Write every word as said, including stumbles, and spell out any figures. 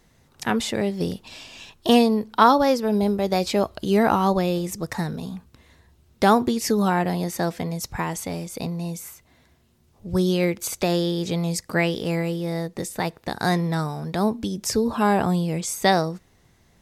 I'm sure of it. And always remember that you're, you're always becoming. Don't be too hard on yourself in this process, in this weird stage, in this gray area that's like the unknown. Don't be too hard on yourself.